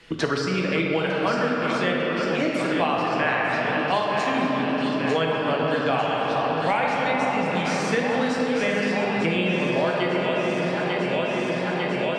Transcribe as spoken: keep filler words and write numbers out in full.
To receive a one hundred percent instant deposit match up to one hundred dollars. Prize Picks is the simplest fantasy game market.